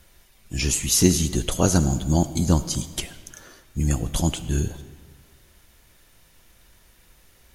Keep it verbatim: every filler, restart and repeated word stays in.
Je suis saisi de trois amendements identiques. Numéro trente-deux.